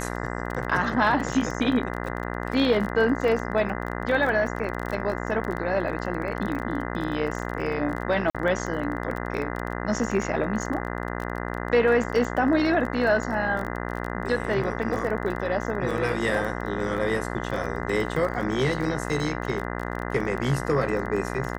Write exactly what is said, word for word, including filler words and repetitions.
Ajá, sí, sí. Sí, entonces, bueno, yo la verdad es que tengo cero cultura de la lucha libre y, y, y este, bueno, wrestling, porque no sé si sea lo mismo, pero es, está muy divertido, o sea, yo te digo, tengo no, cero cultura sobre no la había No la había escuchado. De hecho, a mí hay una serie que, que me he visto varias veces,